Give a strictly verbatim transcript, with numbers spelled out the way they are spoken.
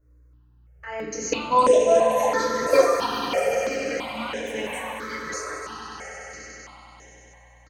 I disabled